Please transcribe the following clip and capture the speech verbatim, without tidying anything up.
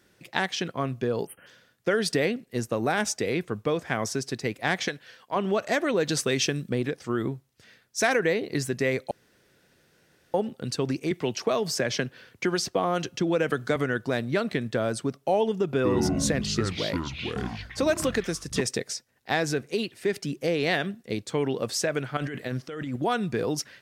action on bills. Thursday is the last day for both houses to take action on whatever legislation made it through. Saturday is the day until the April twelfth session to respond to whatever Governor Glenn Youngkin does with all of the bills Bill sent his way. his way. So let's look at the statistics. As of eight fifty a.m., a total of seven hundred thirty-one bills